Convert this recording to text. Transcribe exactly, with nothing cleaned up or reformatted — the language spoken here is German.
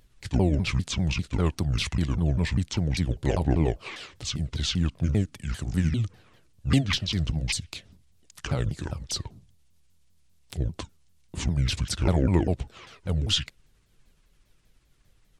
Geplant Schweizer Musik werden, wir spielen nur noch Schweizer Musik und bla bla bla. Das interessiert mich nicht, ich will mindestens in der Musik keine Grenzen. Und für mich spielt es keine Rolle, ob eine Musik